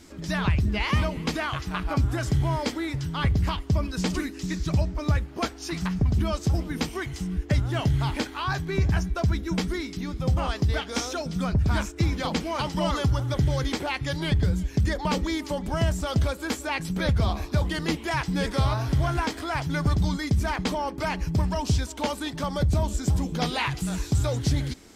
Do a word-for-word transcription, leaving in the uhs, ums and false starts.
Like that? No doubt. From this bomb weed I cop from the street. Get you open like butt cheeks from girls who be freaks. Hey yo, can I be S W V? You the one, uh, nigga. Shogun, yes, either yo, one. I'm rolling with the forty pack of niggas. Get my weed from Branson cause this sack's bigger. Yo, give me that, nigga. While I clap, lyrically tap, combat, ferocious, causing comatosis to collapse. So cheeky.